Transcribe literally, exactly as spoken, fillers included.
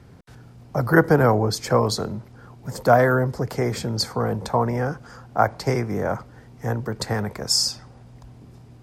Agrippina was chosen, with dire implications for Antonia, Octavia, and Britannicus.